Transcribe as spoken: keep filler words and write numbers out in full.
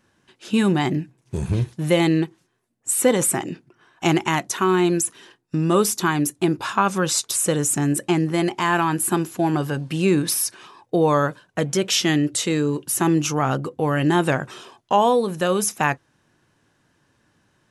human mm-hmm. than citizen. And at times, most times, impoverished citizens, and then add on some form of abuse or addiction to some drug or another. All of those factors